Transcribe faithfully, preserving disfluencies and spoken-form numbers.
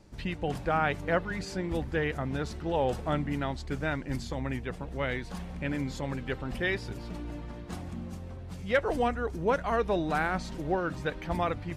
People die every single day on this globe, unbeknownst to them, in so many different ways and in so many different cases. You ever wonder, what are the last words that come out of people's